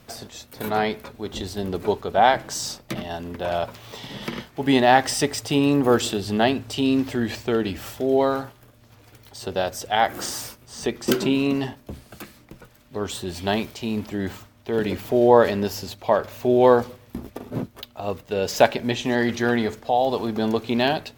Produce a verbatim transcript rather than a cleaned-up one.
Passage tonight, which is in the book of Acts, and uh, we'll be in Acts sixteen, verses nineteen through thirty-four. So that's Acts sixteen, verses nineteen through thirty-four, and this is part four of the second missionary journey of Paul that we've been looking at.